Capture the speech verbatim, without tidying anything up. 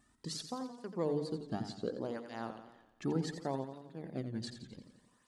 Despite the rolls of dust that lay about, Joyce crawled under and rescued him.